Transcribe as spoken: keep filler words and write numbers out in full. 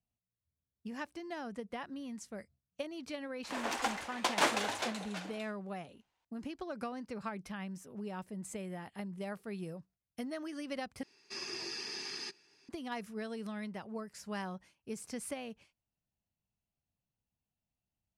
You have to know that that means for any generation that's going to contact you, it's going to be their way. When people are going through hard times, we often say that, I'm there for you. And then we leave it up to... One thing I've really learned that works well is to say,